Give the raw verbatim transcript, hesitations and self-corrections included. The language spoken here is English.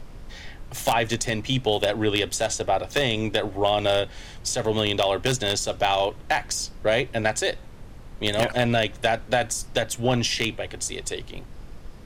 five to ten people that really obsess about a thing that run a several million dollar business about X, right? And that's it, you know. Yeah. And like that, that's that's one shape I could see it taking.